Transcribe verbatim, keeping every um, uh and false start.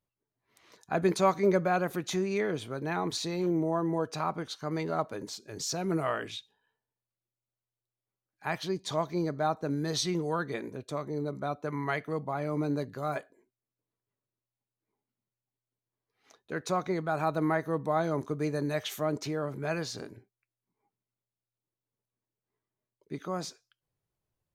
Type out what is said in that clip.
I've been talking about it for two years, but now I'm seeing more and more topics coming up and, and seminars actually talking about the missing organ. They're talking about the microbiome in the gut. They're talking about how the microbiome could be the next frontier of medicine. Because